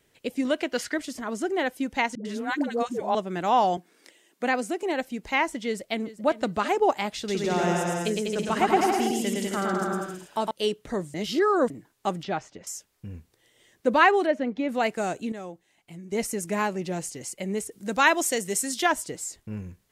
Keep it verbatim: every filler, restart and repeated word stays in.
if you look at the scriptures, and I was looking at a few passages, we're not going to go through all of them at all, but I was looking at a few passages, and what the Bible actually does is, is the Bible speaks in terms of a provision of justice. Mm. The Bible doesn't give like a, you know, and this is godly justice, and this, the Bible says this is justice. Mm.